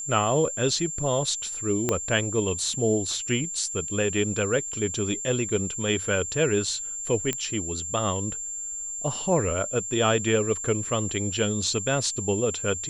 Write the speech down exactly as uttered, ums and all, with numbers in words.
Now, as he passed through a tangle of small streets that led indirectly to the elegant Mayfair terrace for which he was bound, a horror at the idea of confronting Joan Sebastable at her tea